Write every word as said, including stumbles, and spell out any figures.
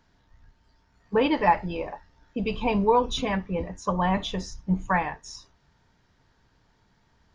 Later that year, he became world champion at Sallanches in France.